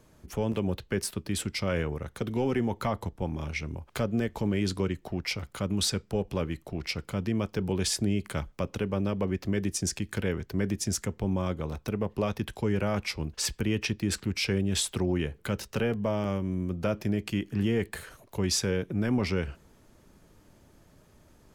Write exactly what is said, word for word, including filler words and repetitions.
fondom od petsto tisuća eura. Kad govorimo kako pomažemo, kad nekome izgori kuća, kad mu se poplavi kuća, kad imate bolesnika pa treba nabaviti medicinski krevet, medicinska pomagala, treba platiti koji račun, spriječiti isključenje struje, kad treba dati neki lijek koji se ne može